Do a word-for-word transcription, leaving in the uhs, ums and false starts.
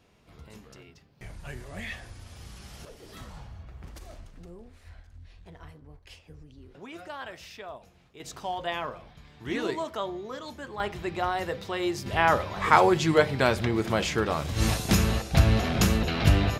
Indeed. Are you right? Move, and I will kill you. We've got a show. It's called Arrow. Really? You look a little bit like the guy that plays Arrow. How would you recognize me with my shirt on?